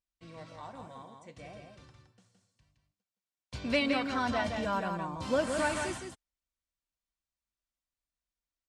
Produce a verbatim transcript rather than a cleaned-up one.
York Auto Mall today. Van York Honda at the Auto Mall. Low prices.